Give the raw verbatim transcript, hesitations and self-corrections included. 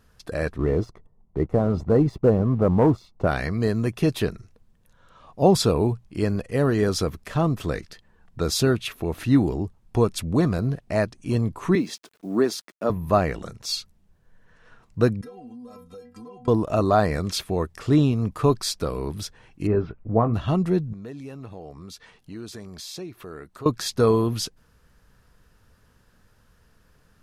at risk because they spend the most time in the kitchen. Also, in areas of conflict, the search for fuel puts women at increased risk of violence. The goal of the Global Alliance for Clean Cook Stoves is one hundred million homes using safer cook stoves